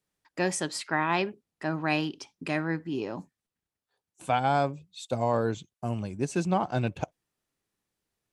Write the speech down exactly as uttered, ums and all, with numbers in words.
Go subscribe, go rate, go review. Five stars only. This is not an